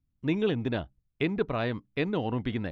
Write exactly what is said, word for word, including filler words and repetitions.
നിങ്ങൾ എന്തിനാ എന്റെ പ്രായം എന്നെ ഓർമ്മിപ്പിക്കുന്നെ?